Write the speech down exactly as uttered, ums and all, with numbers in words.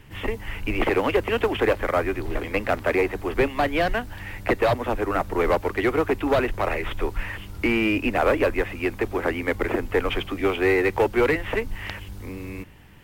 ¿sí? Y dijeron, oye, ¿a ti no te gustaría hacer radio? Digo, a mí me encantaría. Y dice, pues ven mañana que te vamos a hacer una prueba, porque yo creo que tú vales para esto. Y, y nada, y al día siguiente pues allí me presenté en los estudios de, de COPE Orense.